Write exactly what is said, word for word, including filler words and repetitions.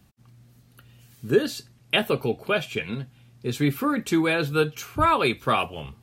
This ethical question is referred to as the trolley problem.